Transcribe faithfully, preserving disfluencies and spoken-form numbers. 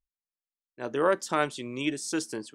Now, there are times you need assistance